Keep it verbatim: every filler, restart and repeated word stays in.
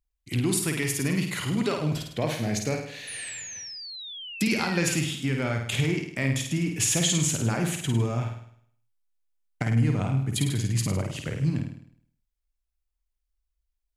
illustre Gäste, nämlich Kruder und Dorfmeister, die anlässlich ihrer K and D Sessions Live Tour bei mir waren, beziehungsweise diesmal war ich bei ihnen.